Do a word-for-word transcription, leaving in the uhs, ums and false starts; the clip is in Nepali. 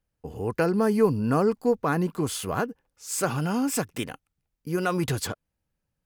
होटलमा यो नलको पानीको स्वाद सहन सक्दिनँ, यो नमिठो छ।